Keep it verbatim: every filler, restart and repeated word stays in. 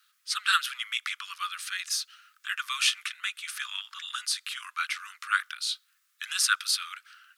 Sometimes when you meet people of other faiths, their devotion can make you feel a little insecure about your own practice. In this episode,